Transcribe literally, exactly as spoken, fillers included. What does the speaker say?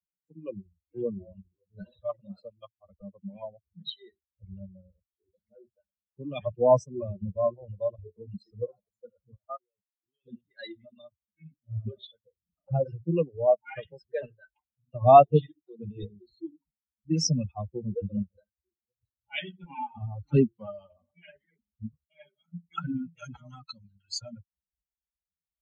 ثم هو الشرح نسلح حركات المقاومة كلها حتواصل نضاله ونضاله يكون مستمر. هذه كل القوات تقاتل باسم الحكومة الجديدة. طيب هل هناك رسالة